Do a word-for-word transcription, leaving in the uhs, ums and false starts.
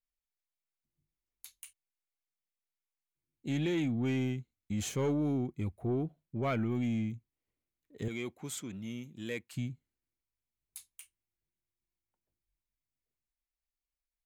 Ilé-ìwé ìṣòwò Èkó wà lórí erékùṣù ní Lekki.